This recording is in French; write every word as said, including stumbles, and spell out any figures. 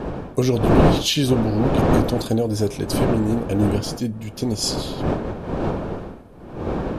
Aujourd'hui, Chizobrook est entraîneur des athlètes féminines à l'université du Tennessee.